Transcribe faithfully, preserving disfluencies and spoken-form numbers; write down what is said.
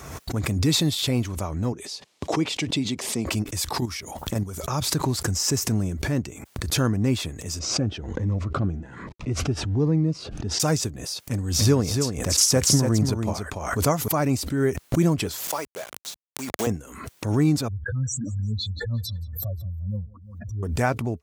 When conditions change without notice, quick strategic thinking is crucial. And with obstacles consistently impending, determination is essential in overcoming them. It's this willingness, decisiveness, and resilience, and resilience that sets, sets Marines, Marines apart. apart. With our fighting spirit, we don't just fight battles, we win them. Marines are constant operation counselors fighting alone. Through adaptable